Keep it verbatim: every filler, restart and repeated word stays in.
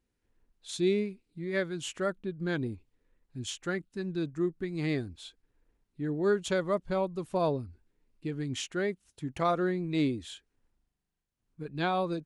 See, you have instructed many, and strengthened the drooping hands. Your words have upheld the fallen, giving strength to tottering knees. But now that